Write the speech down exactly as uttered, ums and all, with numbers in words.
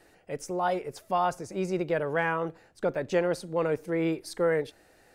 It's light, it's fast, it's easy to get around. It's got that generous one oh three square inch